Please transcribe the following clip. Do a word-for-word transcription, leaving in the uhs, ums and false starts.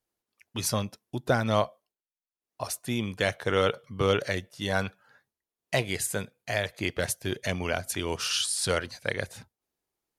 viszont utána a Steam Deckről egy ilyen egészen elképesztő emulációs szörnyeteget